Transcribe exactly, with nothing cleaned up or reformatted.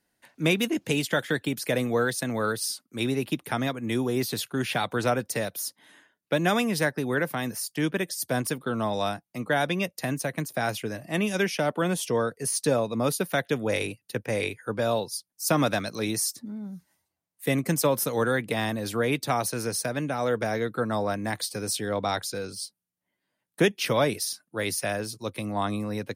Maybe the pay structure keeps getting worse and worse. Maybe they keep coming up with new ways to screw shoppers out of tips. But knowing exactly where to find the stupid expensive granola and grabbing it ten seconds faster than any other shopper in the store is still the most effective way to pay her bills. Some of them, at least. Mm. Finn consults the order again as Ray tosses a seven dollar bag of granola next to the cereal boxes. Good choice, Ray says, looking longingly at the